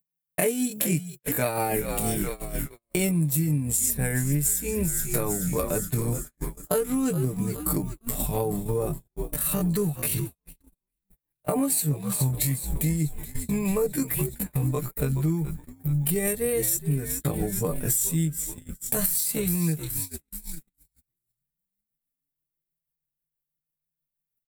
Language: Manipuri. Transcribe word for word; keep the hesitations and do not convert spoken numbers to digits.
ꯑꯩꯒꯤ ꯀꯥꯔꯒꯤ ꯏꯟꯖꯤꯟ ꯁꯔꯚꯤꯁꯤꯡ ꯇꯧꯕ ꯑꯗꯨ ꯑꯔꯣꯏꯕ ꯃꯤꯀꯨꯞ ꯐꯥꯎꯕ ꯊꯥꯗꯣꯛꯈꯤ, ꯑꯃꯁꯨꯡ ꯍꯧꯖꯤꯛꯇꯤ ꯃꯗꯨꯒꯤ ꯊꯕꯛ ꯑꯗꯨ ꯒꯦꯔꯦꯖꯅ ꯇꯧꯕ ꯑꯁꯤ ꯇꯁꯦꯡꯅ